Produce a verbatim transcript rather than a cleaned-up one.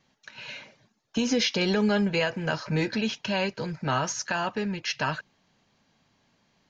Diese Stellungen werden nach Möglichkeit und Maßgabe mit Stacheln